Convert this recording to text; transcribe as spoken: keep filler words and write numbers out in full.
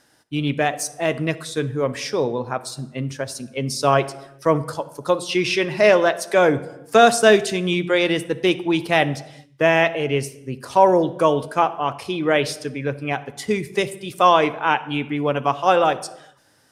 Unibet's Ed Nicholson, who I'm sure will have some interesting insight from for Constitution Hill. Let's go. First, though, to Newbury. It is the big weekend. There it is, the Coral Gold Cup, our key race to be looking at, the two fifty-five at Newbury, one of our highlights